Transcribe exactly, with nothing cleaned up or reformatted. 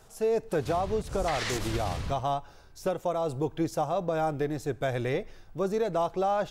से तजावुज करार दे दिया। कहा सरफराज बुगटी साहब बयान देने से पहले वजीर दाखिला